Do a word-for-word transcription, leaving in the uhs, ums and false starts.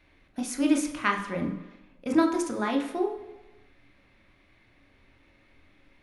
My sweetest Catherine, is not this delightful?